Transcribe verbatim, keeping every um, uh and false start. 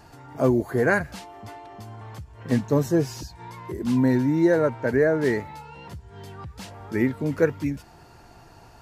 agujerar. Entonces me di a la tarea de, de ir con un carpintero